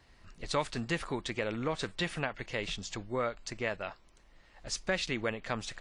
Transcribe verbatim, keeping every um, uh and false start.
It's often difficult to get a lot of different applications to work together, especially when it comes to